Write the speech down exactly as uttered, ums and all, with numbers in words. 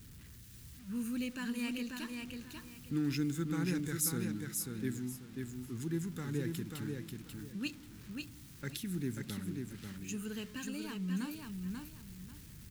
Vous voulez parler à quelqu'un ? Non, je ne veux parler à personne. Et vous ? Voulez-vous parler à quelqu'un ? Oui, oui. À qui voulez-vous parler ? Je voudrais parler à ma